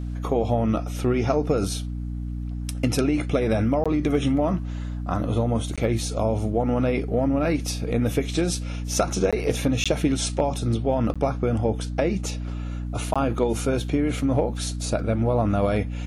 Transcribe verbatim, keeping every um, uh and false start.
Cohon three helpers. Into league play then, Morley Division one, and it was almost a case of one one eight, one one eight in the fixtures. Saturday it finished Sheffield Spartans one, Blackburn Hawks eight. A five goal first period from the Hawks set them well on their way